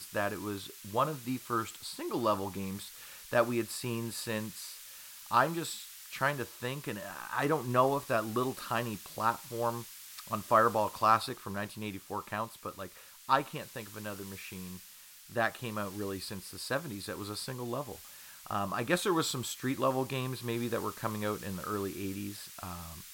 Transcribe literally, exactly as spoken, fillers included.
that it was one of the first single-level games that we had seen since, I'm just trying to think, and I don't know if that little tiny platform on Fireball Classic from nineteen eighty-four counts, but like I can't think of another machine that came out really since the seventies that was a single level. Um, I guess there was some street level games maybe that were coming out in the early eighties. Um,